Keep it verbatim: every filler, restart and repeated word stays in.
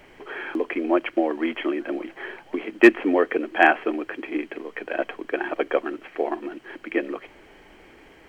looking much more regionally than we, we did some work in the past, and we'll continue to look at that. We're going to have a governance forum and begin looking